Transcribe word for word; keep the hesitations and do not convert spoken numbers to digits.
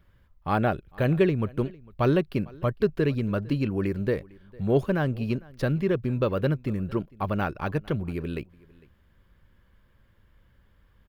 ஆனால் கண்களை மட்டும் பல்லக்கின் பட்டுத் திரையின் மத்தியில் ஒளிர்ந்த மோகனாங்கியின் சந்திர பிம்ப வதனத்தினின்றும் அவனால் அகற்ற முடியவில்லை.